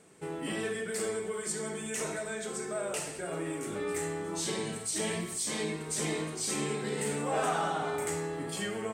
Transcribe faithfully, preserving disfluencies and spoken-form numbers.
Il y a des besoins de provisions habillées par Carnet, je ne sais pas, Caroline. Chip, chip, chip, chip, chip, chip,